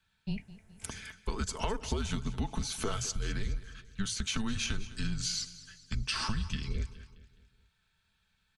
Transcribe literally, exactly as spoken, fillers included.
Well, it's our pleasure. The book was fascinating. Your situation is intriguing.